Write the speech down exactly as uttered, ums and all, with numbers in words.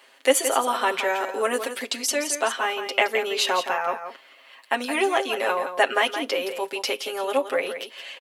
This is Alejandra, one of the producers behind Every Knee Shall Bow. I'm here to let you know that Mike and Dave will be taking a little break.